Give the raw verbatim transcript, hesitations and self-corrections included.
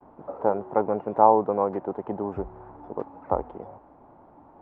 Ten fragment metalu do nogi to taki duży. Tylko taki.